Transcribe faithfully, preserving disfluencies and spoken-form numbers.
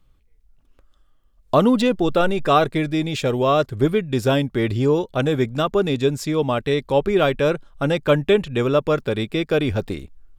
અનુજે પોતાની કારકિર્દીની શરૂઆત વિવિધ ડિઝાઇન પેઢીઓ અને વિજ્ઞાપન એજન્સીઓ માટે કોપીરાઇટર અને કન્ટેન્ટ ડેવલપર તરીકે કરી હતી.